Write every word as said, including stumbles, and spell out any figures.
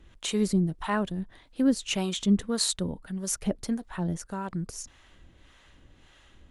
Choosing the powder, he was changed into a stork and was kept in the palace gardens.